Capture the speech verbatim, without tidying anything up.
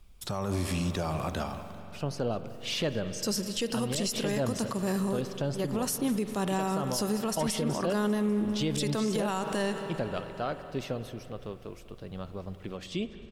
Stále vyvíjí dál a dál. Co se týče toho přístroje jako takového, jak vlastně vypadá, co vy vlastně s tím orgánem přitom děláte? I tak dalej, tak? Tysiąc już, no to, to już tutaj nie ma chyba wątpliwości.